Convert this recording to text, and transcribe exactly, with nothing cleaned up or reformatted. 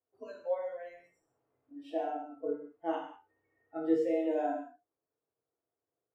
Clint born and raised in the shop. But, huh. I'm just saying, uh,